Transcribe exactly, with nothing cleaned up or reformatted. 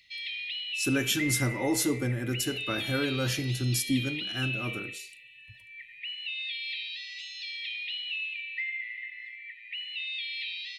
Selections have also been edited by Harry Lushington-Stephen and others.